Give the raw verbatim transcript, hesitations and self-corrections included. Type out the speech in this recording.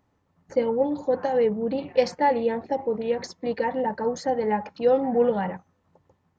Según J. B. Bury, esta alianza podría explicar la causa de la acción búlgara.